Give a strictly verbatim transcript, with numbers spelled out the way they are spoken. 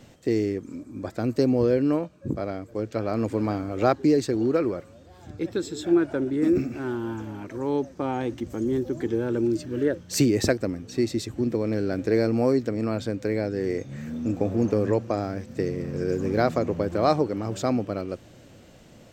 este, bastante moderno para poder trasladarnos de forma rápida y segura al lugar. ¿Esto se suma también a ropa, equipamiento que le da la municipalidad? Sí, exactamente. Sí, sí, sí. Junto con el, la entrega del móvil también nos hace entrega de un conjunto de ropa este, de, de grafa, ropa de trabajo que más usamos para la